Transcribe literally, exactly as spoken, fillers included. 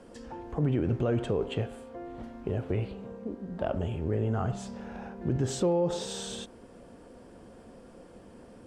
Probably do it with a blowtorch if, you know, if we, that'd be really nice. With the sauce,